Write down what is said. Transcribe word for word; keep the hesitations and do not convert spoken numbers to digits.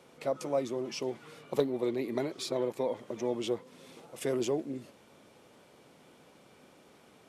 capitalise on it. So I think over the ninety minutes I would have thought a draw was a, a fair result. And